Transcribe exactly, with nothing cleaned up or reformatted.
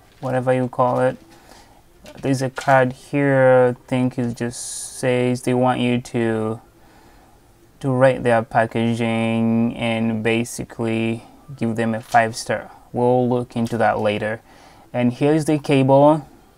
whatever you call it. There's a card here, I think it just says they want you to to rate their packaging and basically give them a five star. We'll look into that later. And here's the cable.